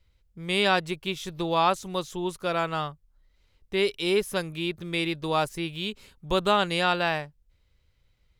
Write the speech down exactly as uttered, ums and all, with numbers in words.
में अज्ज किश दुआस मसूस करा ना आं ते एह् संगीत मेरी दुआसी गी बधाने आह्‌ला ऐ।